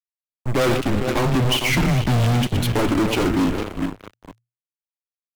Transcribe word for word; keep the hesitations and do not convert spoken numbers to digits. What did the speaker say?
Belki condoms shouldn't be used in spite of H I V.